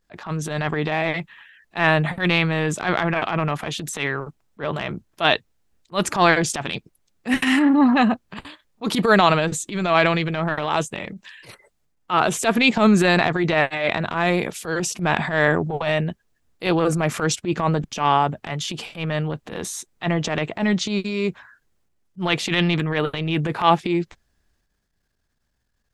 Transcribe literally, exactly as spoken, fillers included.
that comes in every day. And her name is, I, I, I don't know if I should say her real name, but let's call her Stephanie. We'll keep her anonymous, even though I don't even know her last name. Uh, Stephanie comes in every day, and I first met her when it was my first week on the job, and she came in with this energetic energy, like she didn't even really need the coffee.